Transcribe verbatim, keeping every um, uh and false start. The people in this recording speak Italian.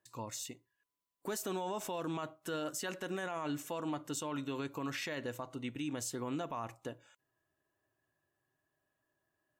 scorsi. Questo nuovo format si alternerà al format solito che conoscete, fatto di prima e seconda parte,